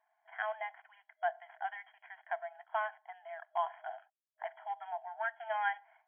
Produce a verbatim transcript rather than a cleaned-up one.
town next week, but this other teacher's covering the class, and they're awesome. I've told them what we're working on,